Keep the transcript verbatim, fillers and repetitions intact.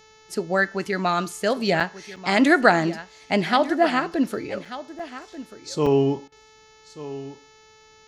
to work with your mom, Sylvia, your mom, and her brand. Sylvia, and how did that happen for you? And how did that happen for you? So, so